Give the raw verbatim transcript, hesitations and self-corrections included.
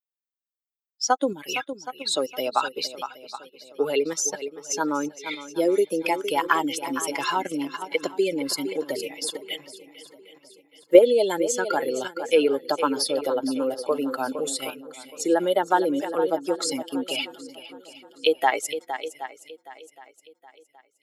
Satu-Maria, soittaja vahvisti. Puhelimessa sanoin ja yritin kätkeä äänestäni sekä harmin että pienoisen uteliaisuuden. Veljelläni Sakarilla ei ollut tapana soitella minulle kovinkaan usein, sillä meidän välimme olivat jokseenkin kehdot. Etäiset.